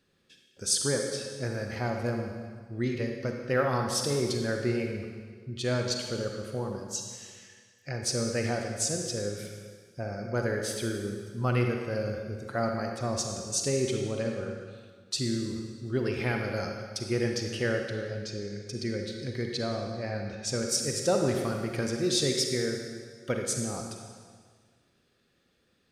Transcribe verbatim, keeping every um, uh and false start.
the script and then have them read it, but they're on stage and they're being judged for their performance. And so they have incentive, uh, whether it's through money that the, that the crowd might toss onto the stage or whatever, to really ham it up, to get into character and to, to do a, a good job. And so it's, it's doubly fun because it is Shakespeare, but it's not.